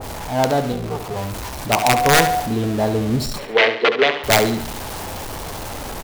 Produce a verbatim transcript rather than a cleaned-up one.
Another Nimbo clone, the Auto Glinda Limbs, was developed by